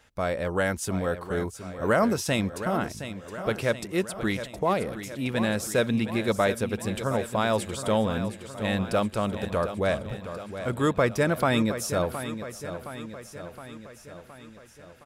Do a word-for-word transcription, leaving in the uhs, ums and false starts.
by a ransomware crew around the same time, but kept its breach quiet, even as seventy gigabytes of its internal files were stolen and dumped onto the dark web. A group identifying itself